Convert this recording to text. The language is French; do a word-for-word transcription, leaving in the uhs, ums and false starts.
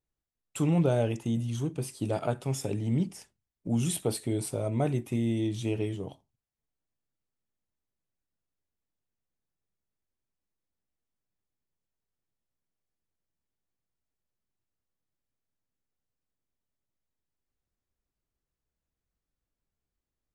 Tout le monde a arrêté d'y jouer parce qu'il a atteint sa limite ou juste parce que ça a mal été géré, genre.